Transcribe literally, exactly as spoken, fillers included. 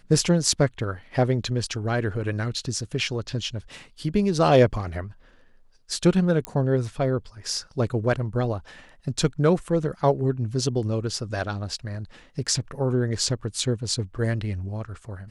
Mister Inspector, having to Mister Riderhood announced his official intention of keeping his eye upon him, stood him in a corner of the fireplace, like a wet umbrella, and took no further outward and visible notice of that honest man, except ordering a separate service of brandy and water for him.